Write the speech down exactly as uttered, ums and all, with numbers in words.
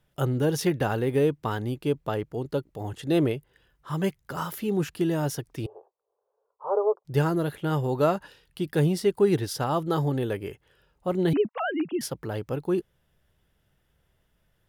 अंदर से डाले गए पानी के पाइपों तक पहुँचने में हमें काफी मुश्किलें आ सकती हैं। हर वक्त ध्यान रखना होगा कि कहीं से कोई रिसाव न होने लगे और नहीं पानी की सप्लाई पर कोई